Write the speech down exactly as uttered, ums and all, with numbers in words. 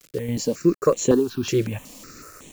There is a food court selling sushi behind.